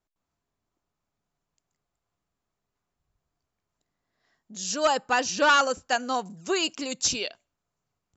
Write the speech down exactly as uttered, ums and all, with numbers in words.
джой пожалуйста но выключи